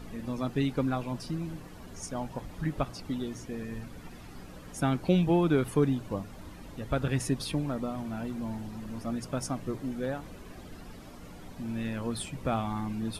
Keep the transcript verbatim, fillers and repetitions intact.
Et dans un pays comme l'Argentine, c'est encore plus particulier. C'est un combo de folie, quoi. Il n'y a pas de réception là-bas. On arrive dans, dans un espace un peu ouvert. On est reçu par un monsieur